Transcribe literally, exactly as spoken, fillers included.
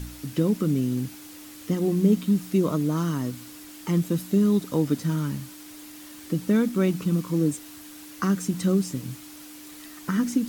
dopamine that will make you feel alive and fulfilled over time. The third brain chemical is oxytocin. Oxytocin